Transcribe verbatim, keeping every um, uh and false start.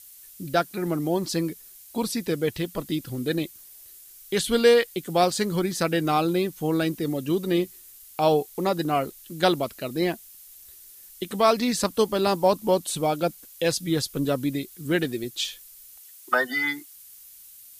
Doctor Manmohan Singh कुर्सी ते बैठे प्रतीत होंदे ने। इस वेले इकबाल सिंह होरी साडे नाल ने, फोन लाइन ते मौजूद ने। आओ उन्हां दे नाल गलबात करदे हां। इकबाल जी, सब तो पहला बहुत बहुत स्वागत एस बी एस पंजाबी दे विहड़े दे विच। मैं जी